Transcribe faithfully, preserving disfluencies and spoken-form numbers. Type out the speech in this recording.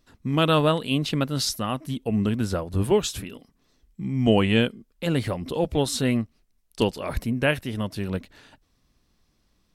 maar dan wel eentje met een staat die onder dezelfde vorst viel. Mooie, elegante oplossing, tot achttien dertig natuurlijk.